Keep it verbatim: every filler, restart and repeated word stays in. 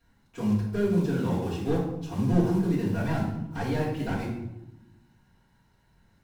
좀 특별 공제를 넣어보시고 전부 환급이 된다면 아이알피 납입